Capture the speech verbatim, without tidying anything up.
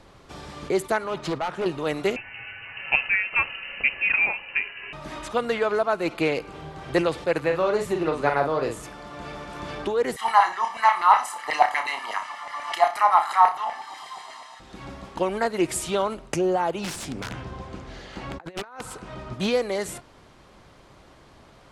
Esta noche baja el duende. Es cuando yo hablaba de que de los perdedores y de los ganadores. Tú eres una alumna más de la academia que ha trabajado con una dirección clarísima. Además, vienes